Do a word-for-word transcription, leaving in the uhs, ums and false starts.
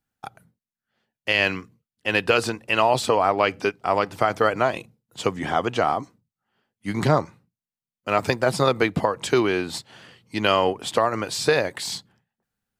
And and it doesn't. And also, I like that. I like the fact they're at night. So if you have a job, you can come. And I think that's another big part too. Is you know starting them at six.